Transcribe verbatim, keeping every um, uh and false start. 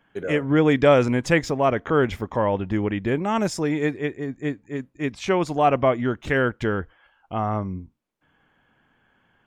You know? It really does, and it takes a lot of courage for Carl to do what he did. And honestly, it it it it, it shows a lot about your character. Um,